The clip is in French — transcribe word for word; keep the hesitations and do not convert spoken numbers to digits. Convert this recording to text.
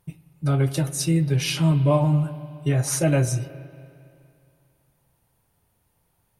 dans le quartier de Chambord et à Salazie.